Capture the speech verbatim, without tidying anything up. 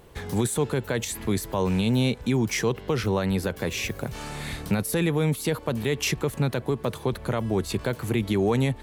высокое качество исполнения и учет пожеланий заказчика. Нацеливаем всех подрядчиков на такой подход к работе, как в регионе,